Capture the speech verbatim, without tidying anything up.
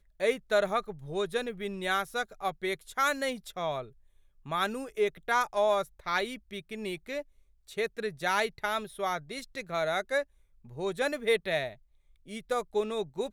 एहि तरहक भोजन विन्यासक अपेक्षा नहि छल, मानू एकटा अस्थायी पिकनिक क्षेत्र जाहि ठाम स्वादिष्ट घरक भोजन भेटय। ई तऽ कोनो गुप्त